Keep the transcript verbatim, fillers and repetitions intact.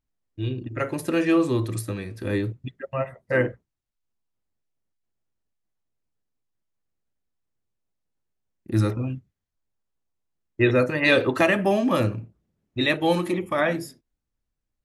Hum, e para constranger os outros também. Então, aí eu eu acho certo. Exatamente. Exatamente. É, o cara é bom, mano. Ele é bom no que ele faz.